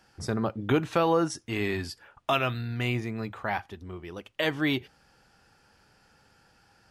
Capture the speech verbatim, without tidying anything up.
cinema. Goodfellas is an amazingly crafted movie. Like every